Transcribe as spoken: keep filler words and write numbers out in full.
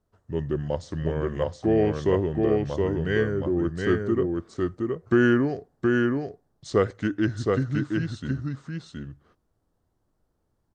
donde más se mueven las cosas, donde hay más dinero, etcétera, etcétera. Pero, pero, sabes que es, ¿sabes que es difícil? Es difícil.